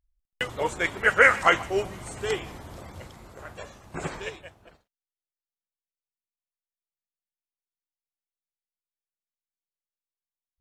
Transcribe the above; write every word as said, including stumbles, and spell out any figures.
No, stay. Come here. I told you stay. Stay.